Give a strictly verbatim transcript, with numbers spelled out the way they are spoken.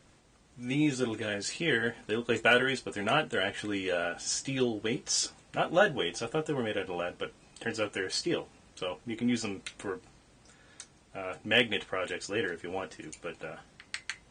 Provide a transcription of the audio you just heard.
These little guys here, they look like batteries, but they're not. They're actually uh, steel weights. Not lead weights. I thought they were made out of lead, but turns out they're steel. So you can use them for uh, magnet projects later if you want to, but uh,